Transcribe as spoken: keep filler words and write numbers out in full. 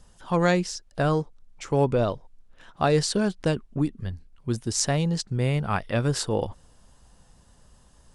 Horace L. Traubel. I assert that Whitman was the sanest man I ever saw.